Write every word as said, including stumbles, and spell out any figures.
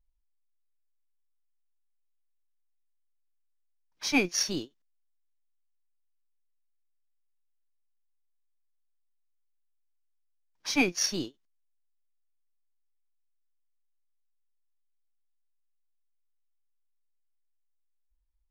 士气。士气。